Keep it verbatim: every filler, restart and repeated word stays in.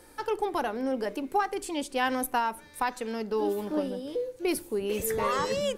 Dacă îl cumpărăm, nu-l gătim, poate cine știe, anul ăsta facem noi două un biscuiți. Biscuiți.